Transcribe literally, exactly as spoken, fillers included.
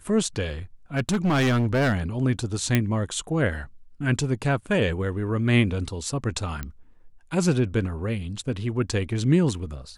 First day, I took my young baron only to the Saint Mark's Square, and to the café where we remained until supper time, as it had been arranged that he would take his meals with us.